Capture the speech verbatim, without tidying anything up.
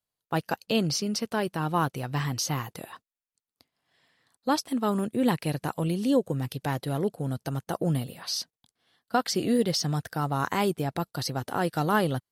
vaikka ensin se taitaa vaatia vähän säätöä. Lastenvaunun yläkerta oli liukumäkipäätyä lukuun ottamatta unelias. Kaksi yhdessä matkaavaa äitiä pakkasivat aika lailla